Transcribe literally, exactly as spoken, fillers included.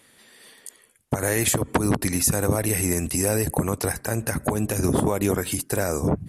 Para ello puede utilizar varias identidades con otras tantas cuentas de usuario registrado.